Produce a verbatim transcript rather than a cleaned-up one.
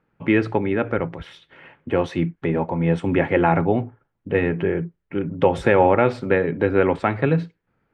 pides comida, pero pues yo sí pido comida. Es un viaje largo de, de- de doce horas de- desde Los Ángeles.